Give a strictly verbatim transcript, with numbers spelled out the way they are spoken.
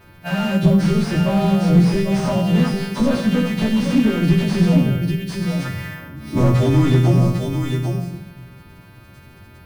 I don't lose the ball, we sing it all. Comment est-ce que toi tu qualifies le début de saison, le début de saison? Pour nous il est bon, pour nous il est bon.